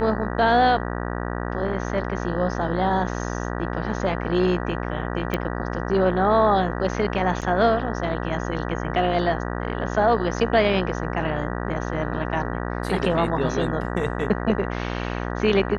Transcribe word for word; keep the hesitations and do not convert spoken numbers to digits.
de juntada puede ser que si vos hablás, tipo, ya sea crítica, crítica constructiva o no, puede ser que al asador, o sea, el que hace, el que se encarga del, as- del asado, porque siempre hay alguien que se encarga de, de hacer la carne, no Sí, es que vamos haciendo. definitivamente. Sí, le